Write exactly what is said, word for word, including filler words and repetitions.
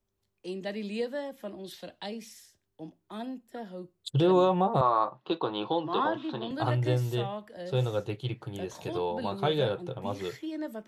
En dat die lewe van ons vereis om aan te hou。それはまあ結構日本って本当に安全でそういうのができる国ですけど、まあ海外だったらまず